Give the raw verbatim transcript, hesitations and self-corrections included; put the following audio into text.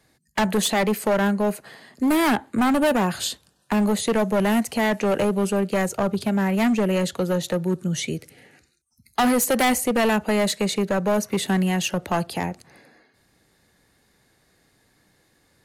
عبدالشریف فوراً گفت نه منو ببخش. انگشتی را بلند کرد، جرعه بزرگی از آبی که مریم جلویش گذاشته بود نوشید. آهسته دستی به لب‌هایش کشید و باز پیشانیش را پاک کرد.